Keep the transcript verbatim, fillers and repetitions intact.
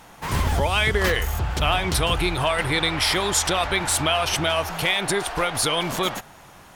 Friday, I'm talking hard-hitting, show-stopping, smash-mouth, Kansas prep zone football.